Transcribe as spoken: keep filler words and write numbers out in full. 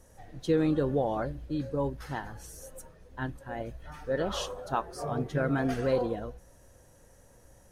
During the war, he broadcast anti-British talks on German radio.